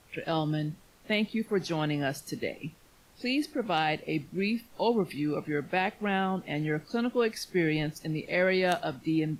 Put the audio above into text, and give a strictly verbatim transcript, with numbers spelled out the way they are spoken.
Doctor Ellman, thank you for joining us today. Please provide a brief overview of your background and your clinical experience in the area of D and B.